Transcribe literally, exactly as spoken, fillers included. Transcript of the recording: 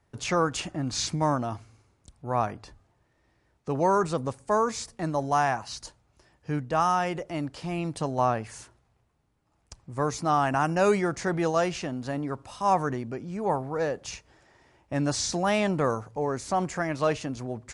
The church in Smyrna write, the words of the first and the last who died and came to life. Verse nine, I know your tribulations and your poverty, but you are rich. And the slander, or as some translations will